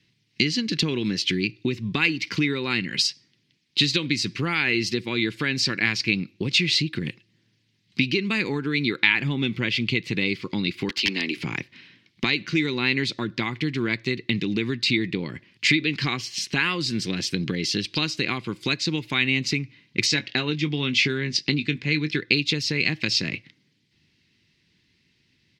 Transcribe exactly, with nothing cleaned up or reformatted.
isn't a total mystery with Bite clear aligners. Just don't be surprised if all your friends start asking, what's your secret? Begin by ordering your at-home impression kit today for only fourteen ninety-five. Bite clear aligners are doctor-directed and delivered to your door. Treatment costs thousands less than braces, plus they offer flexible financing, accept eligible insurance, and you can pay with your H S A F S A.